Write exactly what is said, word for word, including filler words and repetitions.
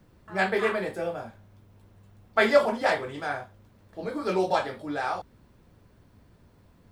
งั้นไปเรียกแมเนเจอร์มาไปเรียกคนที่ใหญ่กว่านี้มาผมไม่คุยกับโรบอทอย่างคุณแล้ว